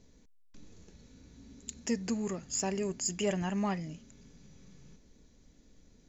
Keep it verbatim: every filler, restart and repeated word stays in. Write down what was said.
ты дура салют сбер нормальный